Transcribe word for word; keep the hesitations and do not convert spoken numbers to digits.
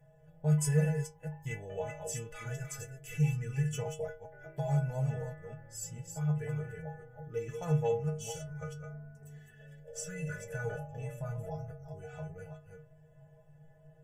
或者一夜和趙太一齊奇妙的作為，待我們使巴比倫嘅王離開我們上去。西底家王呢番話背後呢，